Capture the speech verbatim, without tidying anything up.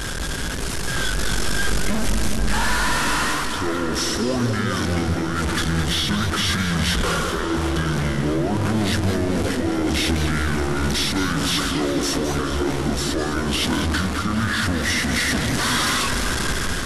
California had the finest educational system.